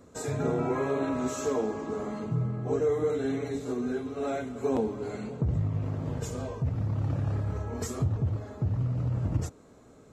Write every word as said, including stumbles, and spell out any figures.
See the world in the shoulder. What it really means to live like golden.